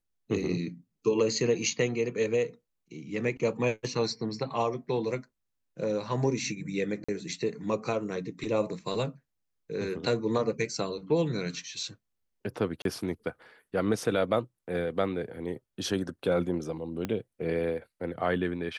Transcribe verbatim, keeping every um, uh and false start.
E, dolayısıyla işten gelip eve e, yemek yapmaya çalıştığımızda ağırlıklı olarak e, hamur işi gibi yemekler, işte makarnaydı, pilavdı falan. Hı E, hı. tabii bunlar da pek sağlıklı olmuyor açıkçası. E tabii kesinlikle. Ya mesela ben e, ben de hani işe gidip geldiğim zaman böyle e, hani aile evinde